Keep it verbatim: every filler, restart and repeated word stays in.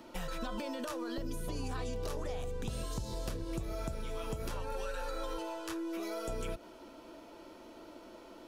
Now bend it over, let me see how you throw that, bitch. You ever fuck with her?